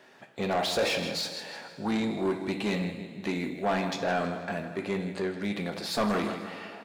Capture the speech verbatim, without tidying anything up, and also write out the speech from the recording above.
In our sessions, we would begin the wind down and begin the reading of the summary